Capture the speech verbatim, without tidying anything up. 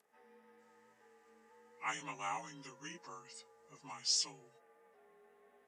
I am allowing the rebirth of my soul.